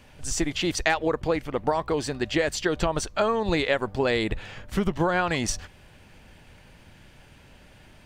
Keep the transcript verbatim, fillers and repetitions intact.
Kansas City Chiefs. Atwater played for the Broncos and the Jets. Joe Thomas only ever played for the Brownies.